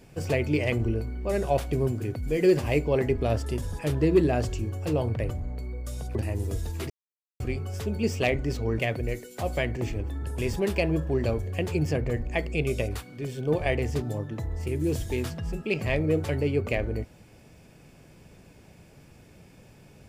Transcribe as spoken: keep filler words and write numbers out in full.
slightly angular for an optimum grip, made with high quality plastic, and they will last you a long time. Hanger. Free, simply slide this whole cabinet or pantry shelf. The placement can be pulled out and inserted at any time. There is no adhesive model. Save your space, simply hang them under your cabinet.